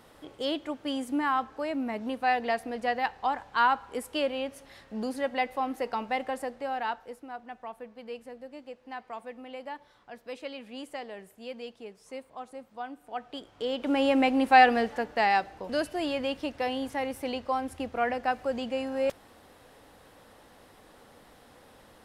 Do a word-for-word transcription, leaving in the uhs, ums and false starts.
Eight rupees में आपको ये मैग्नीफायर ग्लास मिल जाता है और आप इसके रेट्स दूसरे प्लेटफॉर्म से कंपेयर कर सकते हो और आप इसमें अपना प्रॉफिट भी देख सकते हो कि कितना प्रॉफिट मिलेगा। और स्पेशली रीसेलर्स, ये देखिए सिर्फ और सिर्फ वन फोर्टी एट में ये मैग्नीफायर मिल सकता है आपको। दोस्तों ये देखिए कई सारी सिलिकॉन्स की प्रोडक्ट आपको दी गई हुई है।